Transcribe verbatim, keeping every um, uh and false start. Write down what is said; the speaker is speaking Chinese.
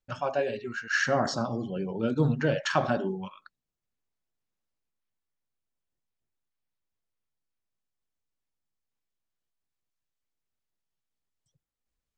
的话大概也就是十二三欧左右，我跟我们这也差不太多。